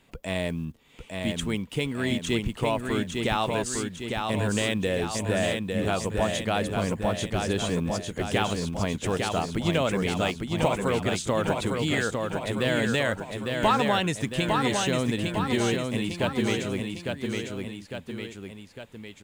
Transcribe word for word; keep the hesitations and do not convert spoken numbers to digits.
and, and between Kingery, J P Crawford, Galvis, and Hernandez, and that you have a bunch of guys playing a bunch of positions. Galvis is playing shortstop, but you know what I mean. Like, Crawford will get a start or two here and there and there. Bottom line is the Kingery has shown that he can do it, and he's got the major league. And he's got the major league. And he's got the major league. And he's got the major.